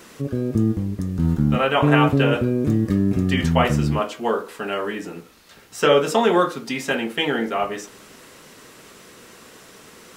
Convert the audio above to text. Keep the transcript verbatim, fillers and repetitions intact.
Then I don't have to do twice as much work for no reason. So this only works with descending fingerings, obviously.